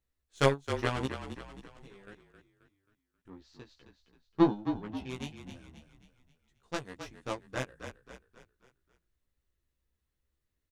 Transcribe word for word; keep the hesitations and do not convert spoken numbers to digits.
So Johnny compared to his sister, who, when she had eaten them, declared she felt better.